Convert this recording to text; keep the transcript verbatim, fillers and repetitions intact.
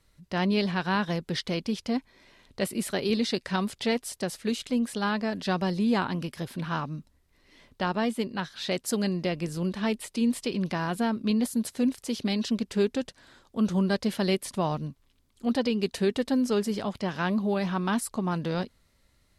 Daniel Harare bestätigte, dass israelische Kampfjets das Flüchtlingslager Jabalia angegriffen haben. Dabei sind nach Schätzungen der Gesundheitsdienste in Gaza mindestens fünfzig Menschen getötet und Hunderte verletzt worden. Unter den Getöteten soll sich auch der ranghohe Hamas-Kommandeur